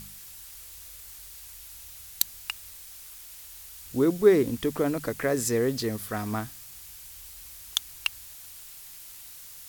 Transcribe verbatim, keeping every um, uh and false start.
Webue ntokura no kakra zere gye mframa.